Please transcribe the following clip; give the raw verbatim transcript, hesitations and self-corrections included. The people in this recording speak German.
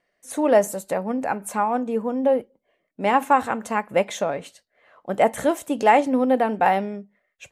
zulässt, dass der Hund am Zaun die Hunde mehrfach am Tag wegscheucht. Und er trifft die gleichen Hunde dann beim